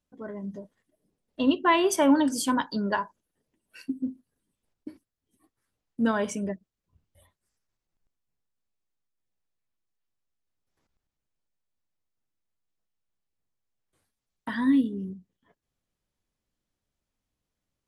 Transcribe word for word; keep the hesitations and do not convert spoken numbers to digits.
por dentro. En mi país hay una que se llama Inga. No es Inga. Ay,